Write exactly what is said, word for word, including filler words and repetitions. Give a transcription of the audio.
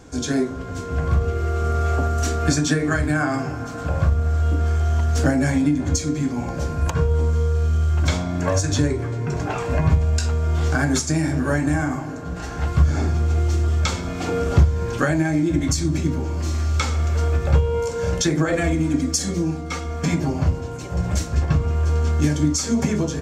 Is it Jake? Is it Jake right now? Right now you need to be two people. Is it Jake? I understand, but right now, right now you need to be two people. Jake, right now you need to be two people. You have to be two people, Jake.